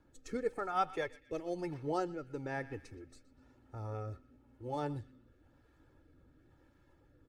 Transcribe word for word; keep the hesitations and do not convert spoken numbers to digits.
Two different objects, but only one of the magnitudes. Uh, one